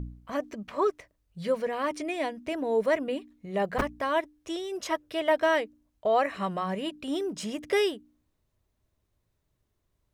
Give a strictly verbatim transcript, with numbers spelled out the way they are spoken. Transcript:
अद्भुत! युवराज ने अंतिम ओवर में लगातार तीन छक्के लगाए और हमारी टीम जीत गई।